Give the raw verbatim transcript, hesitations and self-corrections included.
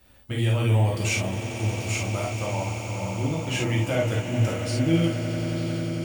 Még ilyen nagyon óvatosan, óvatosan bántam a, a dolgok, és ahogy teltek, múltak az idők,